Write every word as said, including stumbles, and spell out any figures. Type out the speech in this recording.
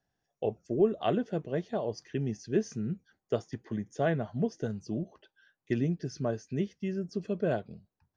Obwohl alle Verbrecher aus Krimis wissen, dass die Polizei nach Mustern sucht, gelingt es meist nicht, diese zu verbergen.